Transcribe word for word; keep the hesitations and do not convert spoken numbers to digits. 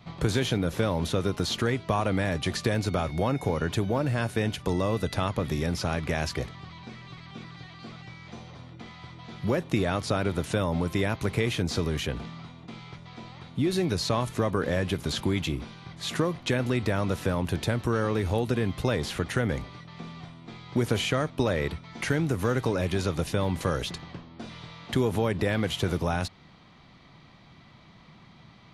Position the film so that the straight bottom edge extends about one quarter to one half inch below the top of the inside gasket. Wet the outside of the film with the application solution. Using the soft rubber edge of the squeegee, stroke gently down the film to temporarily hold it in place for trimming. With a sharp blade, trim the vertical edges of the film first. To avoid damage to the glass,